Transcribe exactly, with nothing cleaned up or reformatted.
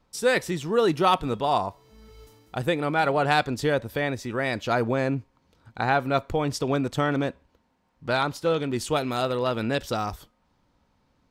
Six, he's really dropping the ball. I think no matter what happens here at the Fantasy Ranch, I win. I have enough points to win the tournament, but I'm still going to be sweating my other eleven nips off.